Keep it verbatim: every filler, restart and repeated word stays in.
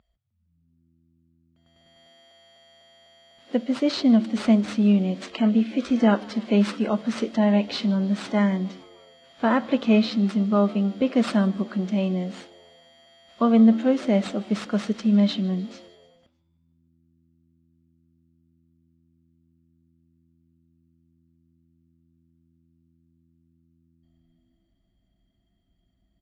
The position of the sensor unit can be fitted up to face the opposite direction on the stand, for applications involving bigger sample containers, or in the process of viscosity measurement.